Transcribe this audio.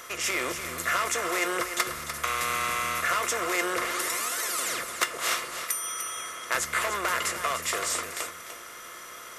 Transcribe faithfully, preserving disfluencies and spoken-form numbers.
Teach you how to win, how to win as combat archers.